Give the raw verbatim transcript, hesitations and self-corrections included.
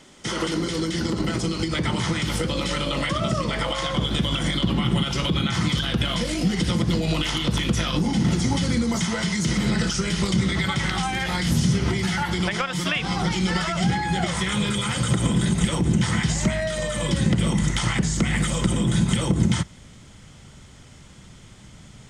In the middle of niggas, I'm bouncing the beat like I was playing the fiddle and riddle and right on the street like how I dabble and nibble and handle the rock when I dribble and I feel like dough. Niggas don't know I'm on the heels and tell. Cause you already know my swag is beating like a trampoline. They gotta bounce like sipping. Then go to sleep. Cause you know I can do niggas that be sounding like oh, let's go. Crack smack, oh, let's go. Crack smack, oh, let's go.